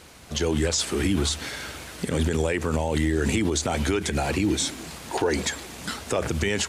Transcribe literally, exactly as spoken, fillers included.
Joe Yesufu, he was, you know, he's been laboring all year, and he was not good tonight. He was great. Thought the bench